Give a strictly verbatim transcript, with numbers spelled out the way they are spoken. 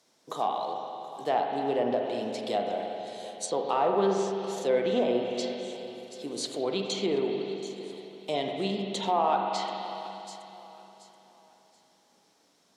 call that we would end up being together. So I was thirty-eight, he was forty-two, and we talked